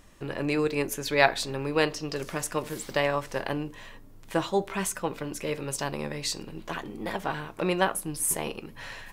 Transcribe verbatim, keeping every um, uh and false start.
and, and the audience's reaction. And we went and did a press conference the day after, and the whole press conference gave him a standing ovation, and that never happened. I mean, that's insane.